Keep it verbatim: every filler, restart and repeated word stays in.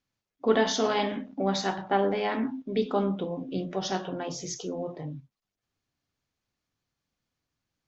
Gurasoen WhatsApp taldean bi kontu inposatu nahi zizkiguten.